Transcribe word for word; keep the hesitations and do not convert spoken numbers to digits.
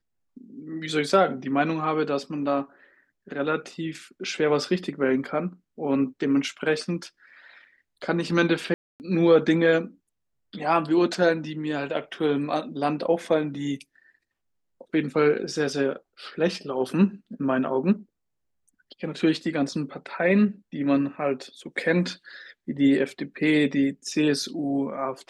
wie soll ich sagen, die Meinung habe, dass man da relativ schwer was richtig wählen kann. Und dementsprechend kann ich im Endeffekt nur Dinge, ja, beurteilen, die mir halt aktuell im Land auffallen, die auf jeden Fall sehr, sehr schlecht laufen, in meinen Augen. Ich kenne natürlich die ganzen Parteien, die man halt so kennt, wie die F D P, die C S U, AfD